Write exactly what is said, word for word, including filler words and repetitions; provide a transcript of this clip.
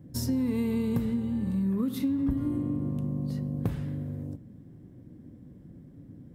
See what you meant.